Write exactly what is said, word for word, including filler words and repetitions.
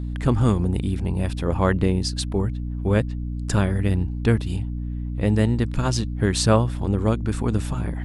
come home in the evening after a hard day's sport, wet, tired, and dirty, and then deposit herself on the rug before the fire.